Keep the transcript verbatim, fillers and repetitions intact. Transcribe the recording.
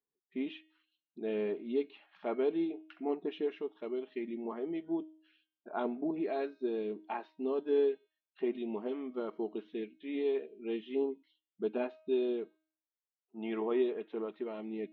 پیش یک خبری منتشر شد، خبر خیلی مهمی بود. انبوهی از اسناد خیلی مهم و فوق سری رژیم به دست نیروهای اطلاعاتی و امنیتی